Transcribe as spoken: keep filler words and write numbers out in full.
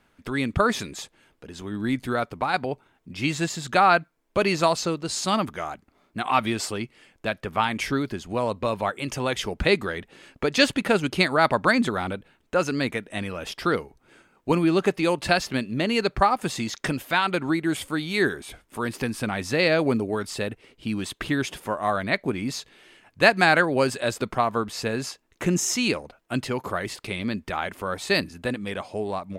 three in persons. But as we read throughout the Bible, Jesus is God, but he's also the Son of God. Now, obviously, that divine truth is well above our intellectual pay grade, but just because we can't wrap our brains around it doesn't make it any less true. When we look at the Old Testament, many of the prophecies confounded readers for years. For instance, in Isaiah, when the word said, he was pierced for our iniquities, that matter was, as the proverb says, concealed until Christ came and died for our sins. Then it made a whole lot more